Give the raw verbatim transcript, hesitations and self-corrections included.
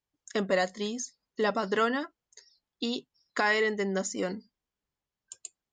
Emperatriz, La patrona y Caer en tentación.